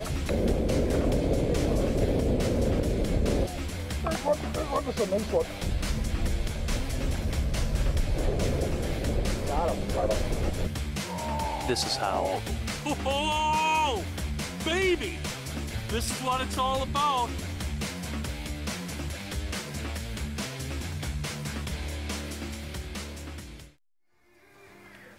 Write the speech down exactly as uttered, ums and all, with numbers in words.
That was a nice one. Got him, got him. This is how. Oh, baby! This is what it's all about.